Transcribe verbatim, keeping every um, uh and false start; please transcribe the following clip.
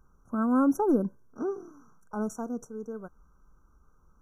for where I'm studying. I'm excited to redo it.